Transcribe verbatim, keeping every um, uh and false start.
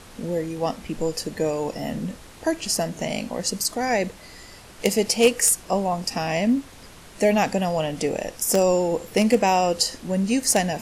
where you want people to go and purchase something or subscribe, if it takes a long time, they're not going to want to do it. So think about when you've signed up